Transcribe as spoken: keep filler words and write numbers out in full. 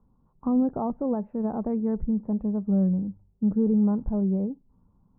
Alnwick also lectured at other European centres of learning, including Montpellier.